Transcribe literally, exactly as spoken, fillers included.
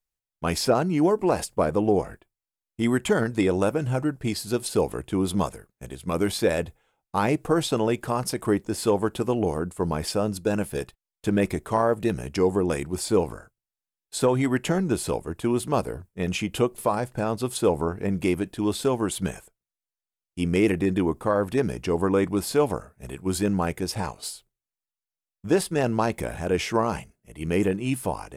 "My son, you are blessed by the Lord." He returned the eleven hundred pieces of silver to his mother, and his mother said, "I personally consecrate the silver to the Lord for my son's benefit, to make a carved image overlaid with silver." So he returned the silver to his mother, and she took five pounds of silver and gave it to a silversmith. He made it into a carved image overlaid with silver, and it was in Micah's house. This man Micah had a shrine, and he made an ephod